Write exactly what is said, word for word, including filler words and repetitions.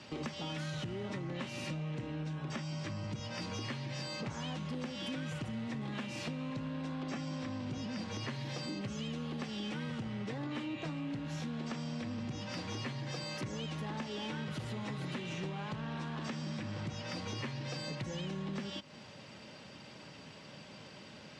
partir le sol. Pas de destination, ni d'intention, totale absence de joie, de